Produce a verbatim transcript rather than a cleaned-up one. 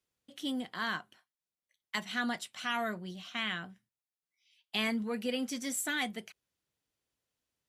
waking up of how much power we have, and we're getting to decide the